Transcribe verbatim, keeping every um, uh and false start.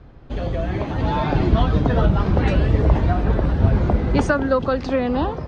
ये सब local train है।